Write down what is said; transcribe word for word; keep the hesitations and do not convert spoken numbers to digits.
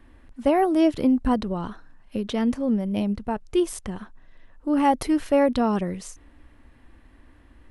There lived in Padua a gentleman named Baptista, who had two fair daughters.